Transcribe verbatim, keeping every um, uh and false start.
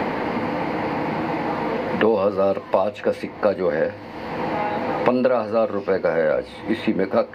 दो हज़ार पाँच का सिक्का जो है पंद्रह हज़ार रुपये का है आज। इसी में का